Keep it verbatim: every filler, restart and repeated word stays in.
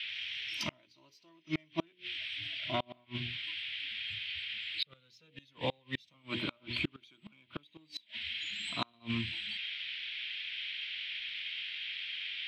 Alright, so let's start with the main plate. Um, so as I said, these are all restone with uh, cubic zirconia crystals. Um,